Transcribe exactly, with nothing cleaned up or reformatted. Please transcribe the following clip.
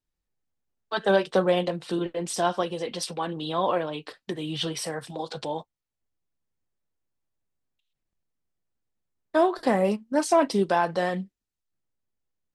With the like the random food and stuff, like is it just one meal or like do they usually serve multiple? Okay, that's not too bad then.